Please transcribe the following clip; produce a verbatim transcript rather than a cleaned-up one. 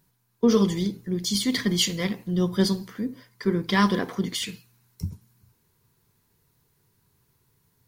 Aujourd'hui, le tissu traditionnel ne représente plus que le quart de la production.